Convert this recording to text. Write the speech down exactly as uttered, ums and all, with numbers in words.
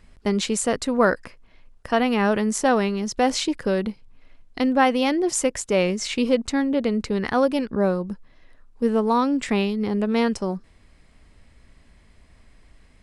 Then she set to work, cutting out and sewing as best she could, and by the end of six days she had turned it into an elegant robe, with a long train and a mantle.